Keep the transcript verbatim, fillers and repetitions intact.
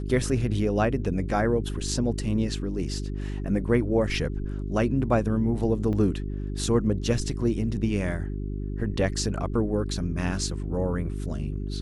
Scarcely had he alighted than the guy ropes were simultaneously released, and the great warship, lightened by the removal of the loot, soared majestically into the air, her decks and upper works a mass of roaring flames.